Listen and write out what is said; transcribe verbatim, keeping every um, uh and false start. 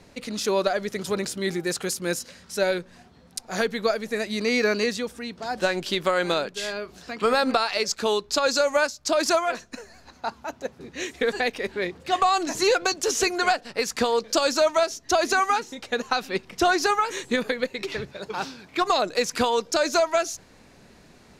Making sure that everything's running smoothly this Christmas. So I hope you've got everything that you need, and here's your free badge. Thank you very much. And, uh, thank Remember, you very much. It's called Toys R Us, Toys R Us. You're making me. Come on, you're meant to sing the rest. It's called Toys R Us, Toys R Us. You can have it. Toys R Us. You're making me laugh. Come on, it's called Toys R Us.